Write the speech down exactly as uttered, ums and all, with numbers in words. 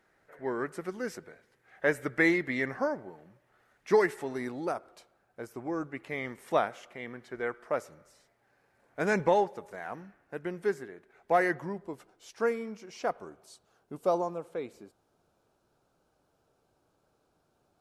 words of Elizabeth as the baby in her womb joyfully leapt as the Word became flesh, came into their presence. And then both of them had been visited by a group of strange shepherds who fell on their faces